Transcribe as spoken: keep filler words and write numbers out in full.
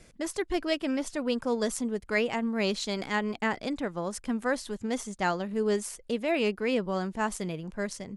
Mister Pickwick and Mister Winkle listened with great admiration and at intervals conversed with Missus Dowler, who was a very agreeable and fascinating person.